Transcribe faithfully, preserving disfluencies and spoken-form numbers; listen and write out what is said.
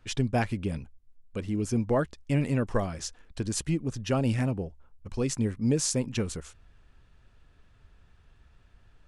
pushed him back again, but he was embarked in an enterprise to dispute with Johnny Hannibal, a place near Miss Saint Joseph.